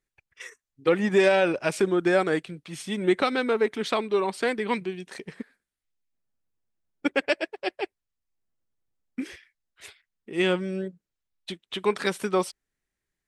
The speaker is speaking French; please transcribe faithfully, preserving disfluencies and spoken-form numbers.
Dans l'idéal, assez moderne avec une piscine, mais quand même avec le charme de l'ancien et des grandes baies vitrées. Et euh, tu, tu comptes rester dans